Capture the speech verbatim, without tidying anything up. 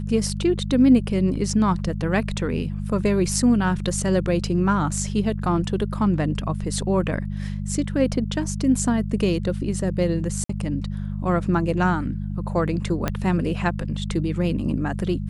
The astute Dominican is not at the rectory, for very soon after celebrating Mass he had gone to the convent of his order, situated just inside the gate of Isabel the Second, or of Magellan, according to what family happened to be reigning in Madrid.